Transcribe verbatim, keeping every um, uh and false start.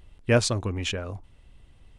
Yes, Uncle Michel.